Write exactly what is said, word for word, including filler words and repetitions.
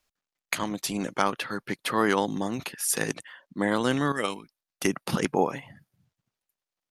Commenting about her pictorial, Monk said, Marilyn Monroe did Playboy.